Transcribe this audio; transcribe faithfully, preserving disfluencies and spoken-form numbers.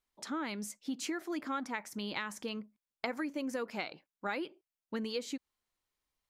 times, he cheerfully contacts me asking, "Everything's okay, right?" when the issue